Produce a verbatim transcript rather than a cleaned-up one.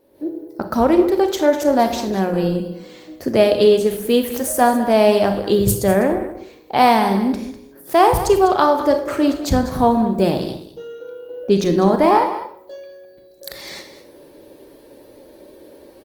According to the church lectionary, today is the fifth Sunday of Easter and Festival of the Christian Home Day. Did you know that?